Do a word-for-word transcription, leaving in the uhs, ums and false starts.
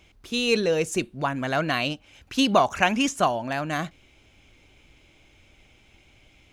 พี่เลยสิบวันมาแล้วไหนพี่บอกครั้งที่สองแล้วนะ